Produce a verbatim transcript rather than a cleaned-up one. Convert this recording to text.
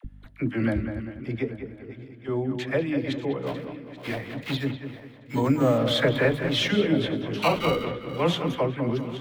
vil man ikke jo utallige historier om. Ja, disse måneder Sadat i Syrien, som trods for voldsomt folkelig modstand,